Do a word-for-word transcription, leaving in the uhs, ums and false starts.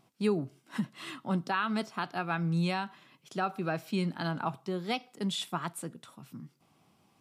Jo, und damit hat er bei mir, ich glaube wie bei vielen anderen, auch direkt ins Schwarze getroffen.